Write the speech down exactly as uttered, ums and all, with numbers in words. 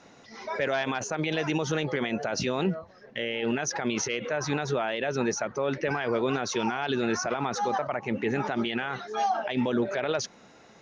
pero además también les dimos una implementación, eh, unas camisetas y unas sudaderas donde está todo el tema de juegos nacionales, donde está la mascota, para que empiecen también a, a involucrar a las